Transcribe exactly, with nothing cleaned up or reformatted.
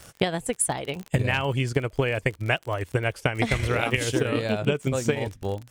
Yeah, that's exciting. And yeah. now he's going to play, I think, MetLife the next time he comes around here. Sure, so yeah. that's insane. Like multiple.